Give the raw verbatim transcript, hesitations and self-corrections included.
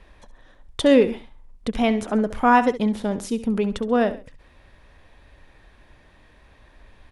Two, depends on the private influence you can bring to work.